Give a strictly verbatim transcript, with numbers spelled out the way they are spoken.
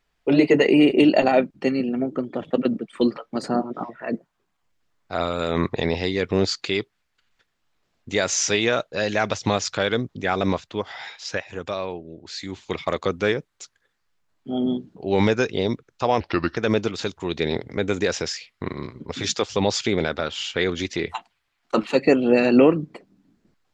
قول لي كده، ايه ايه الالعاب التاني اللي ممكن ترتبط بطفولتك مثلا او حاجه؟ أم، يعني هي رون سكيب دي أساسية. آه، لعبة اسمها سكايرم دي عالم مفتوح، سحر بقى وسيوف والحركات ديت. مم. وميدل يعني طبعا كده كده ميدل وسيلك رود، يعني ميدل دي أساسي. م- مفيش طفل مصري ما لعبهاش، هي وجي تي اي. طب فاكر آه، لورد؟